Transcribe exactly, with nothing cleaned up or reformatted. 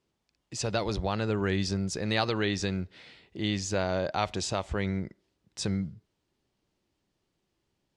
So that was one of the reasons. And the other reason is uh, after suffering some